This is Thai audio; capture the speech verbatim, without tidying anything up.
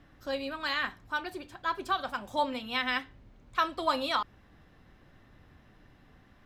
เคยมีบ้างไหมอะความรับผิดชอบต่อสังคมอย่างเงี้ยฮะทำตัวอย่างนี้หรอ